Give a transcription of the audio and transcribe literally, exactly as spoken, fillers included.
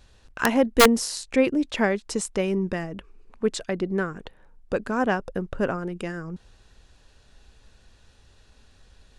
I had been straitly charged to stay in bed, which I did not, but got up and put on a gown.